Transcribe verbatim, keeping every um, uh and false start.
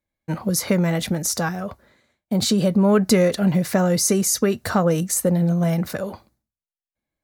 was her management style, and she had more dirt on her fellow C-suite colleagues than in a landfill.